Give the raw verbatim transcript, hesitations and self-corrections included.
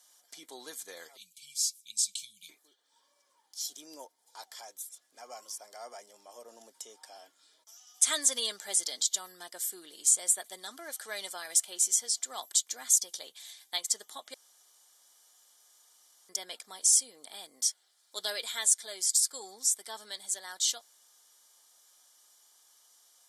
People live there in peace and security. Tanzanian President John Magufuli says that the number of coronavirus cases has dropped drastically thanks to the popular pandemic might soon end. Although it has closed schools, the government has allowed shops